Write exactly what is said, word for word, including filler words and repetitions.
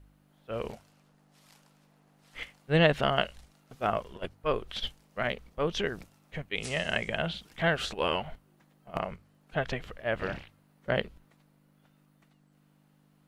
So then I thought about like boats, right? Boats are convenient, I guess. Kind of slow. Um, kind of take forever, right?